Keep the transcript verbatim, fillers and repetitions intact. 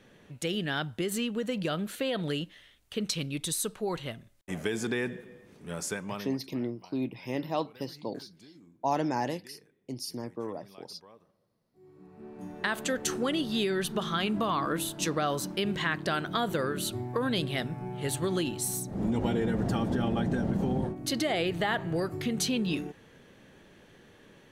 Dana, busy with a young family, continued to support him. He visited, uh, sent money. Options can include handheld pistols, automatics, and sniper rifles. After twenty years behind bars, Jarrell's impact on others earning him his release. Nobody had ever talked to y'all like that before? Today, that work continued.